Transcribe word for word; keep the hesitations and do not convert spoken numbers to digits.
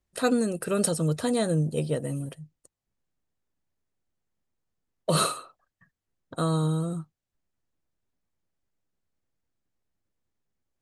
타는 그런 자전거 타냐는 얘기야, 내 말은. 아,